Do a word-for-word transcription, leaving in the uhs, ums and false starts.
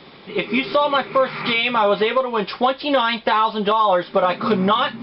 If you saw my first game, I was able to win twenty-nine thousand dollars, but I could not